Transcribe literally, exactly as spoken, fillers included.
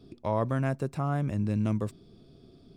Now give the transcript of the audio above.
Auburn at the time, and then number